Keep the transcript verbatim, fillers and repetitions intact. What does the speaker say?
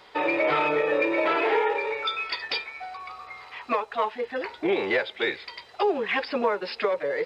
More coffee, Philip? Mm, yes, please. Oh, have some more of the strawberries.